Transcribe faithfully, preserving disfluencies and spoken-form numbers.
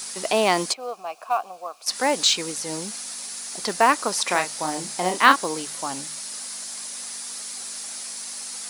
With Anne, two of my cotton warp spreads, she resumed, a tobacco stripe one and an apple leaf one.